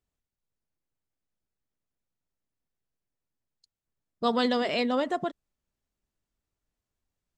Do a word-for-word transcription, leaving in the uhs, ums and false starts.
Como el, nove- el noventa por ciento